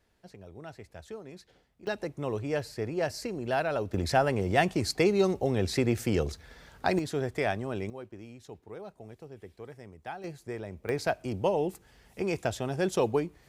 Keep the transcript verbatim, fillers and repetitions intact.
en algunas estaciones y la tecnología sería similar a la utilizada en el Yankee Stadium o en el Citi Fields. A inicios de este año, el N Y P D hizo pruebas con estos detectores de metales de la empresa Evolve en estaciones del subway